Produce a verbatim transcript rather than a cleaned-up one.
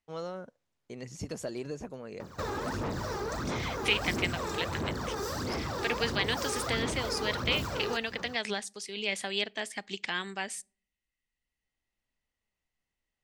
cómodo y necesito salir de esa comodidad. Sí, te entiendo completamente. Pero pues bueno, entonces te deseo suerte. Qué bueno que tengas las posibilidades abiertas, que aplica a ambas.